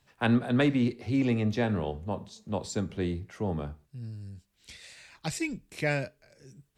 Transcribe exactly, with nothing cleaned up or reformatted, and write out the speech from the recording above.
And and maybe healing in general, not not simply trauma. Mm. I think uh,